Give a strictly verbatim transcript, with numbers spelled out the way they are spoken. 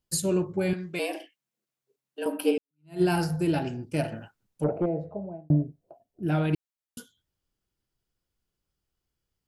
solo pueden ver lo que ilumina el haz de la linterna, porque es como en laberintos